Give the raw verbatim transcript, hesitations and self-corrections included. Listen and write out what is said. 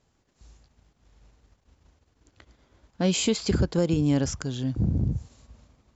а еще стихотворение расскажи